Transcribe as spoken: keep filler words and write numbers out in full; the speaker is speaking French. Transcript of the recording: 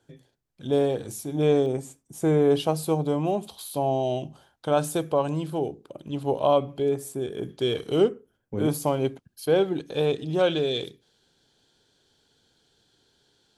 Les, c'est- les, ces chasseurs de monstres sont classés par niveau. Niveau A, B, C et D, E. Eux Oui. sont les plus faibles. Et il y a les,